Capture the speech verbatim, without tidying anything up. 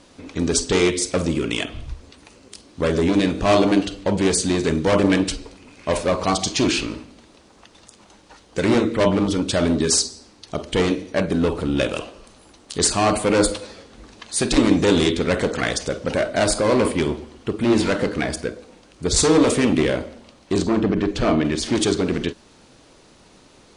in the states of the Union. While the Union Parliament obviously is the embodiment of our Constitution, the real problems and challenges obtain at the local level. It's hard for us sitting in Delhi to recognize that, but I ask all of you to please recognize that the soul of India is going to be determined, its future is going to be determined